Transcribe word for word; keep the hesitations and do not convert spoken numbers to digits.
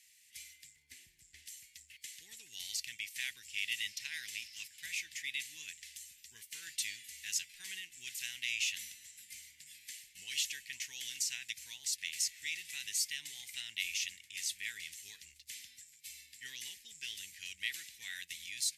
Or the walls can be fabricated entirely of pressure-treated wood, referred to as a permanent wood foundation. Moisture control inside the crawl space created by the stem wall foundation is very important. Your local building code may require the use